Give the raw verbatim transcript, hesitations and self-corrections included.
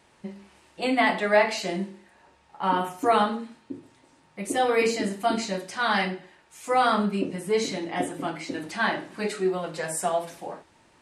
in that direction uh, from acceleration as a function of time from the position as a function of time, which we will have just solved for.